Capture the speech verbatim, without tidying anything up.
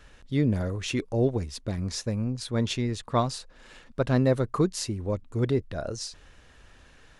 You know, she always bangs things when she is cross, but I never could see what good it does.